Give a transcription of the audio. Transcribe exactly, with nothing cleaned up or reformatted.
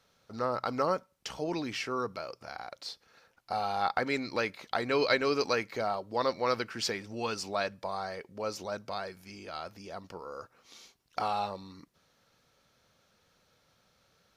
I'm not. I'm not totally sure about that. Uh, I mean, like I know. I know that like uh, one of one of the Crusades was led by was led by the uh, the Emperor. Um,